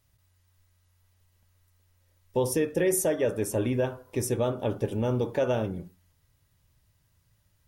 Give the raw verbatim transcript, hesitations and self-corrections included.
Posee tres sayas de salida que se van alternando cada año.